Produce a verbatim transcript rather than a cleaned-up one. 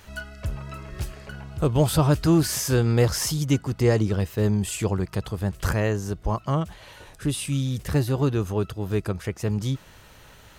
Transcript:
Bonsoir à tous, merci d'écouter Aligre F M sur le quatre-vingt-treize point un. Je suis très heureux de vous retrouver comme chaque samedi